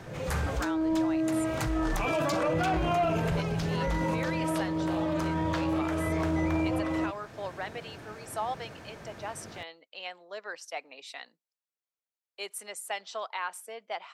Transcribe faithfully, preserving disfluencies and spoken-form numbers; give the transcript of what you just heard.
around the joints. It can be very essential in weight loss. It's a powerful remedy for resolving indigestion and liver stagnation. It's an essential acid that